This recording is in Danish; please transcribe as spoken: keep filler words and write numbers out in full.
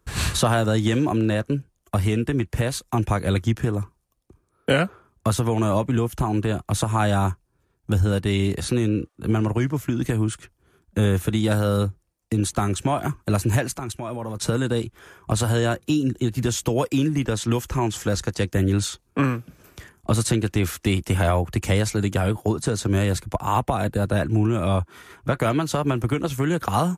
så har jeg været hjemme om natten og hente mit pas og en pakke allergipiller. Ja. Og så vågner jeg op i lufthavnen der, og så har jeg, hvad hedder det, sådan en, man måtte ryge på flyet, kan jeg huske. Øh, fordi jeg havde en stang smøger, eller sådan en halv stang smøger, hvor der var taget lidt af. Og så havde jeg en af de der store en liters lufthavnsflasker Jack Daniels. Mm. Og så tænkte jeg, det, det, det, har jeg jo, det kan jeg slet ikke. Jeg har jo ikke råd til at tage med. Jeg skal på arbejde, og der er alt muligt. Og hvad gør man så? Man begynder selvfølgelig at græde.